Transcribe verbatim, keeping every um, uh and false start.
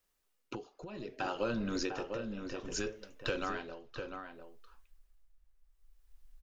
Pourquoi les paroles nous étaient-elles interdites de l'un à l'autre?